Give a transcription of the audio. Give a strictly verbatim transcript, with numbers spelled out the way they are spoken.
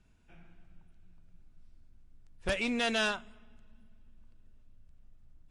فإننا